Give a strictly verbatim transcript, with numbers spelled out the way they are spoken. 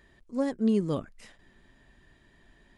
Let me look.